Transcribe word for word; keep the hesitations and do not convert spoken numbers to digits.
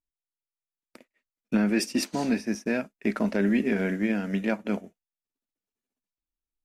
L'investissement nécessaire est quant à lui évalué à un milliard d'euros.